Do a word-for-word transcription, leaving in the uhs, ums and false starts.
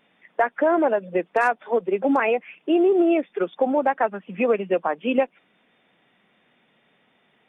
da Câmara dos Deputados, Rodrigo Maia, e ministros, como o da Casa Civil, Eliseu Padilha,